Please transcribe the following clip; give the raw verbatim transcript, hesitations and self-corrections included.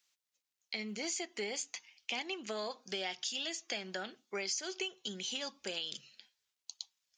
Endocyst can involve the Achilles tendon, resulting in heel pain.